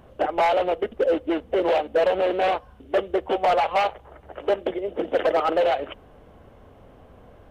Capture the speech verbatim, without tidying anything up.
isticmaalana dhibka ay jeesteen waan garanaynaa dambi kuma laha dambiga intiisa badan annaga